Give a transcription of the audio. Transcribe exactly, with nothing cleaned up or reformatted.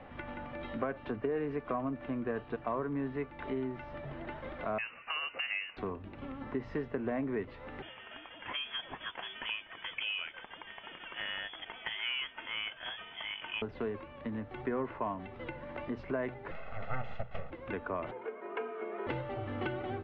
But there is a common thing that our music is, uh, so this is the language. Also in a pure form, it's like record.